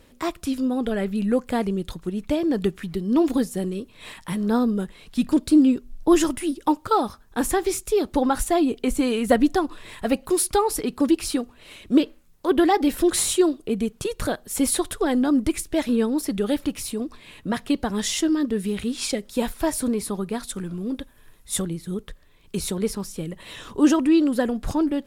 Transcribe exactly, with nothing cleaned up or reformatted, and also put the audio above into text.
Activement dans la vie locale et métropolitaine depuis de nombreuses années, un homme qui continue aujourd'hui encore à s'investir pour Marseille et ses habitants avec constance et conviction. Mais au-delà des fonctions et des titres, c'est surtout un homme d'expérience et de réflexion, marqué par un chemin de vie riche qui a façonné son regard sur le monde, sur les autres et sur l'essentiel. Aujourd'hui, nous allons prendre le